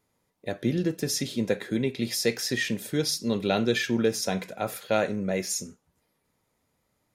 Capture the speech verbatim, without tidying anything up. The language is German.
Er bildete sich in der Königlich Sächsischen Fürsten- und Landesschule Sankt Afra in Meißen.